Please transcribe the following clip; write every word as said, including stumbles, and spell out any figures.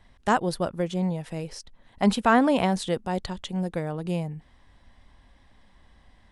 That was what Virginia faced, and she finally answered it by touching the girl again.